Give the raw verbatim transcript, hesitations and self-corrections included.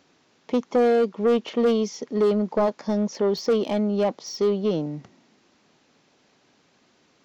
Peter Grilles, Lim Guat Kheng Rosie and Yap Su Yin.